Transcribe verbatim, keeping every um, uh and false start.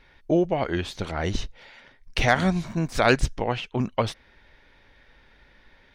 Oberösterreich, Kärnten, Salzburg und Ost